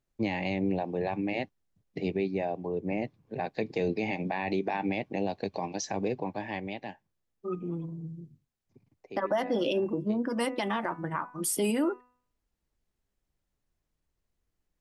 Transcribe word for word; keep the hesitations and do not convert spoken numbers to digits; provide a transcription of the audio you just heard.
Nhà em là mười lăm mét, thì bây giờ mười mét là cái trừ cái hàng ba đi ba mét nữa là cái còn có sau bếp còn có hai mét à. Ừ. Thì Đầu bây bếp thì giờ em cũng thì muốn cái bếp cho nó rộng rộng một xíu.